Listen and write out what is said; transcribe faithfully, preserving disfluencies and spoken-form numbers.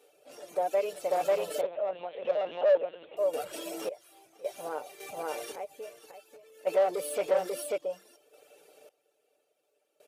The very the very almost almost over. Yeah, yeah. Wow, wow. I think I think the girl is sitting, is sitting.